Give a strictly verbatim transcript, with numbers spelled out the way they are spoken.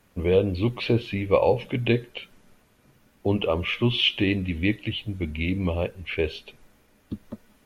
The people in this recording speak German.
werden sukzessive aufgedeckt und am Schluss stehen die wirklichen Begebenheiten fest.